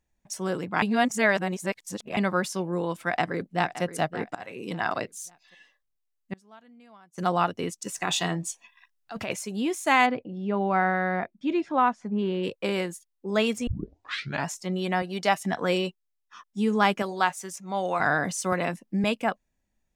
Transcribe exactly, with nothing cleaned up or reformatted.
Absolutely right. You and Sarah, then he's like, it's a universal rule for every that fits everybody. You know, it's there's a lot of nuance in a lot of these discussions. Okay, so you said your beauty philosophy is lazy best, and you know, you definitely you like a less is more sort of makeup